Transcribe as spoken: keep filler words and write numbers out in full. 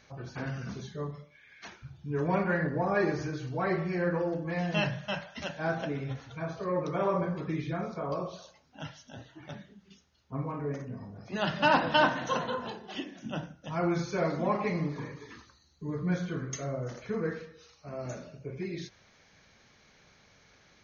of San Francisco. And you're wondering, why is this white-haired old man at the pastoral development with these young fellows? I'm wondering, no. I was uh, walking with Mister Uh, Kubik uh, at the feast.